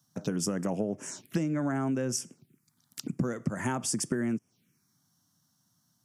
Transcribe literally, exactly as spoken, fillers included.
There's like a whole thing around this. Per- perhaps experience